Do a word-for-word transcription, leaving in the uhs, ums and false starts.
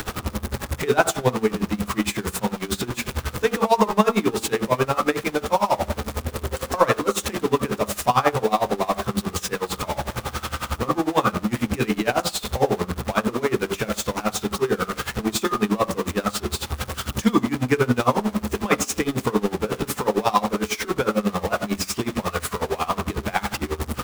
Okay, that's one way to decrease your phone usage. Think of all the money you'll save by not making the call. All right, let's take a look at the five allowable outcomes of a sales call. Number one, you can get a yes. Oh, and by the way, the check still has to clear, and we certainly love those yeses. Two, you can get a no. It might sting for a little bit, for a while, but it's sure better than to let me sleep on it for a while and get back to you.